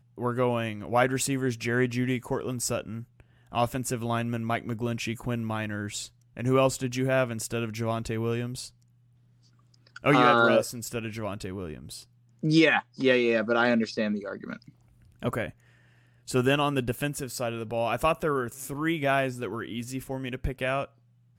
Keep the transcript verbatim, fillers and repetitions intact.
we're going wide receivers Jerry Jeudy, Cortland Sutton, offensive lineman Mike McGlinchey, Quinn Miners. And who else did you have instead of Javonte Williams? Oh, you had uh, Russ instead of Javonte Williams. Yeah, yeah, yeah, but I understand the argument. Okay. So then on the defensive side of the ball, I thought there were three guys that were easy for me to pick out.